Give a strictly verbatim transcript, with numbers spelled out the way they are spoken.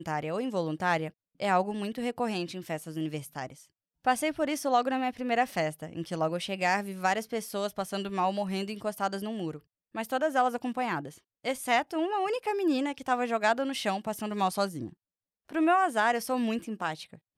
voluntária ou involuntária é algo muito recorrente em festas universitárias. Passei por isso logo na minha primeira festa, em que logo ao chegar vi várias pessoas passando mal morrendo encostadas num muro, mas todas elas acompanhadas, exceto uma única menina que estava jogada no chão passando mal sozinha. Pro meu azar, eu sou muito empática.